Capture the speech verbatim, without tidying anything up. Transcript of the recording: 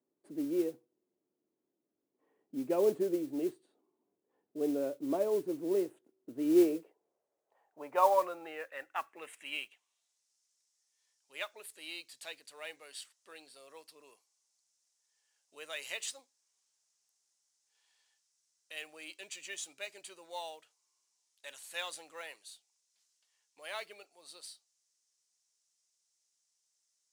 for the year. You go into these nests. When the males have left the egg, we go on in there and uplift the egg. We uplift the egg to take it to Rainbow Springs and Rotorua, where they hatch them, and we introduce them back into the wild at a thousand grams. My argument was this: